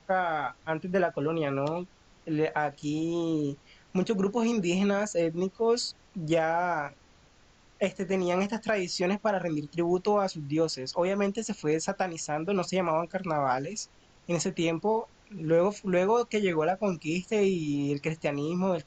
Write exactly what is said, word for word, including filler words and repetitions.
época antes de la colonia, ¿no? Le- Aquí muchos grupos indígenas étnicos ya este, tenían estas tradiciones para rendir tributo a sus dioses. Obviamente se fue satanizando, no se llamaban carnavales en ese tiempo. Luego, luego que llegó la conquista y el cristianismo, el